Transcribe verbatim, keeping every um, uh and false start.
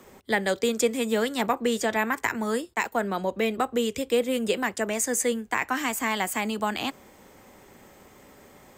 Lần đầu tiên trên thế giới, nhà Bobby cho ra mắt tã mới. Tã quần mở một bên Bobby thiết kế riêng dễ mặc cho bé sơ sinh. Tã có hai size là size newborn S